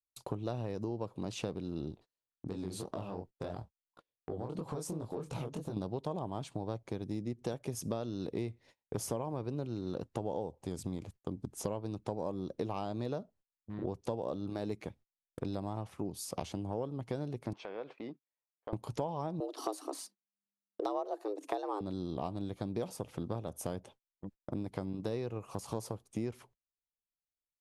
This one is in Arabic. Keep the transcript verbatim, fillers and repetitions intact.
كلها يا دوبك ماشية بال... باللي يزقها وبتاع. وبرضه كويس انك قلت حتة ان ابوه طالع معاش مبكر، دي دي بتعكس بقى الايه، الصراع ما بين ال- الطبقات يا زميلي، الصراع بين الطبقة العاملة مم. والطبقة المالكة اللي معاها فلوس، عشان هو المكان اللي كان شغال فيه كان قطاع عام متخصص. ده برضه كان بيتكلم عن ال... عن اللي كان بيحصل في البلد ساعتها، ان كان داير خصخصة كتير